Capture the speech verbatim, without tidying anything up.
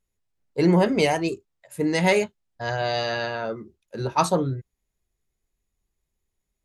المهم يعني في النهاية، آه اللي حصل